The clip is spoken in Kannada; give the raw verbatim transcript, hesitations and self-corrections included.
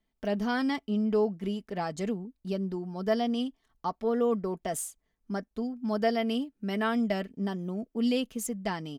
ಪ್ರಧಾನ ಇಂಡೋ-ಗ್ರೀಕ್ ರಾಜರು ಎಂದು ಮೊದಲನೇ ಅಪೊಲೊಡೊಟಸ್ ಮತ್ತು ಮೊದಲನೇ ಮೆನಾಂಡರ್ ನನ್ನು ಉಲ್ಲೇಖಿಸಿದ್ದಾನೆ.